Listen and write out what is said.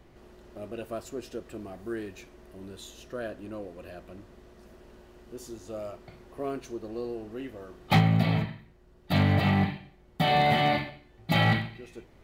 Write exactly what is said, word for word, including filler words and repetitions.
Uh, but if I switched up to my bridge on this Strat, you know what would happen. This is uh, crunch with a little reverb. Just a